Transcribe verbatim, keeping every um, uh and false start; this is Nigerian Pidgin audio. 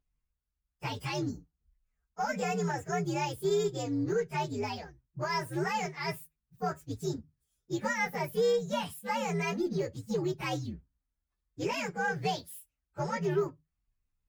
Tie tie me. All the animals come the line, see them no tie the lion. But as lion ask fox pikin, he come answer say, yes, lion na be your pikin we tie you. The lion come vex, comot the rope,